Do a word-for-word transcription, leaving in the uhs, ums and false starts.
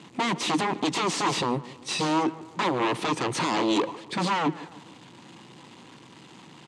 那其中一件事情，其实让我非常诧异哦，就是